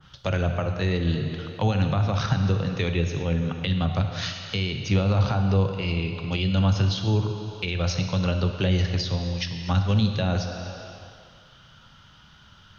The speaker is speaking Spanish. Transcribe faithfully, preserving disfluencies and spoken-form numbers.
para la parte del... O bueno, vas bajando, en teoría según el, el mapa, eh, si vas bajando, eh, como yendo más al sur, eh, vas encontrando playas que son mucho más bonitas,